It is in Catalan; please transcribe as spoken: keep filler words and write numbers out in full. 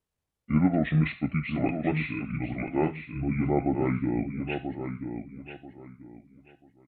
Era dels més petits de la classe i, la veritat, no hi anava gaire, hi anava gaire, hi anava gaire, hi anava gaire.